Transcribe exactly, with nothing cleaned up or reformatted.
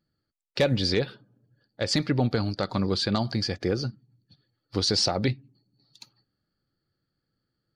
Quero dizer, é sempre bom perguntar quando você não tem certeza. Você sabe?